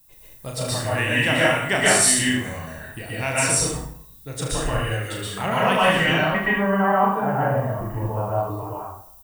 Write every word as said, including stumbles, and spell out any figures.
That's a party. You got, you got Stu. Yeah, yeah, that's a that's a party. I don't like hanging out with people very often. I hang out with people that was a lot.